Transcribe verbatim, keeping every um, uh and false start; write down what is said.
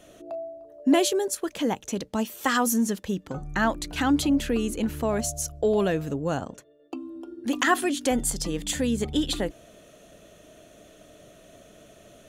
Measurements were collected by thousands of people out counting trees in forests all over the world. The average density of trees at each location